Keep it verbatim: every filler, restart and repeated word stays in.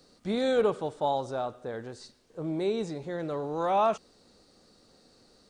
Beautiful falls out there, just amazing, hearing the rush